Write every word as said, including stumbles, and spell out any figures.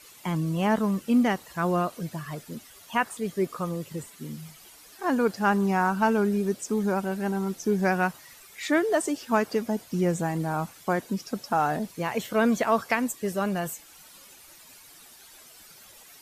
Ernährung in der Trauer unterhalten. Herzlich willkommen, Christine. Hallo Tanja, hallo liebe Zuhörerinnen und Zuhörer. Schön, dass ich heute bei dir sein darf. Freut mich total. Ja, ich freue mich auch ganz besonders.